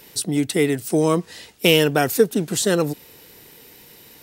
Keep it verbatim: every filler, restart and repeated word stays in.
This mutated form, and about fifty percent of